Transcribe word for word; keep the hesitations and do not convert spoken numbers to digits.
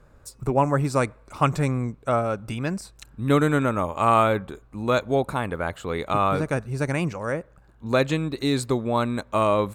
The one where he's like hunting uh, demons? No, no, no, no, no. Uh, le- well, kind of actually. Uh, he's like a he's like an angel, right? Legend is the one of